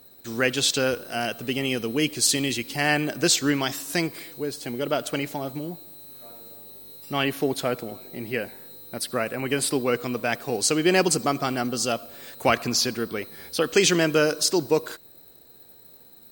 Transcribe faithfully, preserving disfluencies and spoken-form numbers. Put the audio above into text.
Register uh, at the beginning of the week as soon as you can. This room, I think, where's Tim? We've got about twenty-five more? ninety-four total in here. That's great. And we're going to still work on the back hall. So we've been able to bump our numbers up quite considerably. So please remember, still book